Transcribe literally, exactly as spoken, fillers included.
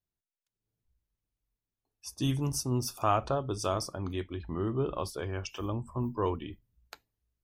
Stephensons Vater besaß angeblich Möbel aus der Herstellung von Brodie.